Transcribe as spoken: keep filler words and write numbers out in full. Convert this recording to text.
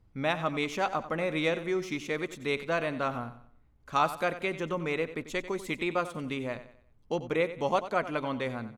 ਮੈਂ ਹਮੇਸ਼ਾ ਆਪਣੇ ਰੀਅਰਵਿਊ ਸ਼ੀਸ਼ੇ ਵਿੱਚ ਦੇਖਦਾ ਰਹਿੰਦਾ ਹਾਂ, ਖਾਸ ਕਰਕੇ ਜਦੋਂ ਮੇਰੇ ਪਿੱਛੇ ਕੋਈ ਸਿਟੀ ਬੱਸ ਹੁੰਦੀ ਹੈ। ਉਹ ਬ੍ਰੇਕ ਬਹੁਤ ਘੱਟ ਲਗਾਉਂਦੇ ਹਨ।